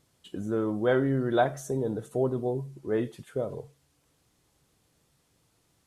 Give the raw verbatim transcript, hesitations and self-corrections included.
Is a very relaxing and affordable way to travel.